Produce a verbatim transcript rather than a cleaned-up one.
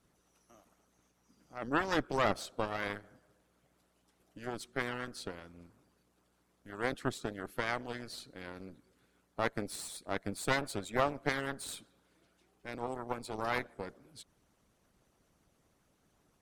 I'm really blessed by you as parents and your interest in your families, and I can I can sense as young parents and older ones alike, but